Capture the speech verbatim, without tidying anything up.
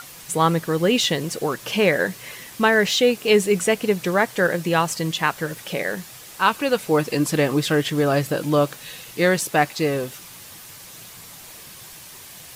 Islamic Relations, or CARE. Myra Sheikh is executive director of the Austin chapter of CARE. After the fourth incident, we started to realize that, look, irrespective